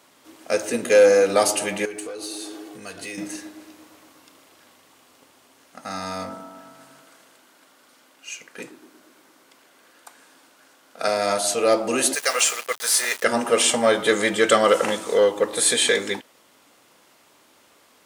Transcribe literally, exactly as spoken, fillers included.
I think uh, last video it was Majid uh, should be সূরা বুরুজ থেকে আমরা শুরু করতেছি। এখনকার সময় যে ভিডিওটা আমরা আমি করতেছি সেই ভিডিও